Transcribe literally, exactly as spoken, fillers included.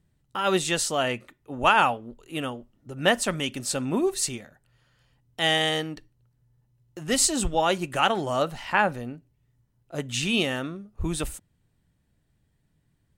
I was just like, wow, you know, the Mets are making some moves here. And this is why you got to love having a G M who's a